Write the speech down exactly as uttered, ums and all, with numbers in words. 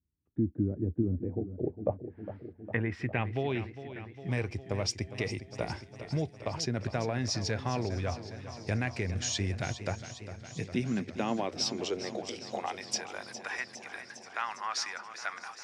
kykyä ja työn tehokkuutta. Eli sitä voi merkittävästi kehittää, mutta siinä pitää olla ensin se halu ja, ja näkemys siitä, että, että ihminen pitää avata semmoisen niin kuin ikkunan itselleen, että hetkinen, tämä on asia, mitä minä